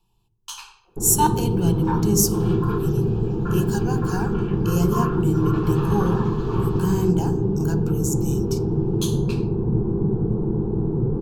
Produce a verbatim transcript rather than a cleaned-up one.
Sir Edward Muteesa owokubiri ye Kabaka eyali akulembeddeko Uganda nga pulezidenti.